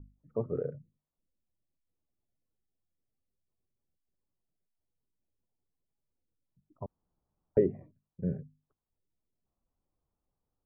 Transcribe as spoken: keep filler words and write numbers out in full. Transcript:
それ。はい。うん。